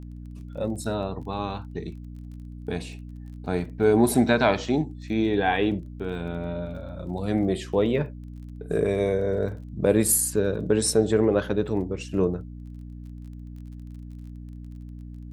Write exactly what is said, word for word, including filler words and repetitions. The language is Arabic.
خمسة أربعة لإيه. ماشي. طيب موسم تلاتة وعشرين في لعيب مهم شوية، باريس باريس سان جيرمان أخدته من برشلونة.